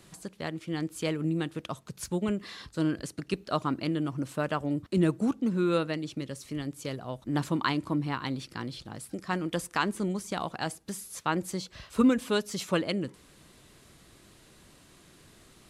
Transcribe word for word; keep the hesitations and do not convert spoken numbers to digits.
werden finanziell und niemand wird auch gezwungen, sondern es gibt auch am Ende noch eine Förderung in einer guten Höhe, wenn ich mir das finanziell auch na, vom Einkommen her eigentlich gar nicht leisten kann. Und das Ganze muss ja auch erst bis zwanzig fünfundvierzig vollendet